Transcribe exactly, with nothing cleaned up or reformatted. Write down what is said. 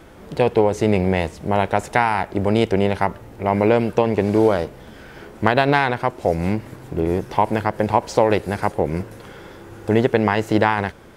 เจ้าตัว ซี หนึ่ง Match Madagascar Ebony ตัวนี้นะครับเรามาเริ่มต้นกันด้วยไม้ด้านหน้านะครับผมหรือท็อปนะครับเป็นท็อป Solid นะครับผมตัวนี้จะเป็นไม้ซีด้านะ